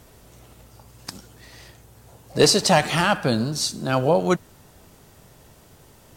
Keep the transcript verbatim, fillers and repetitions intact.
This attack happens. Now, what would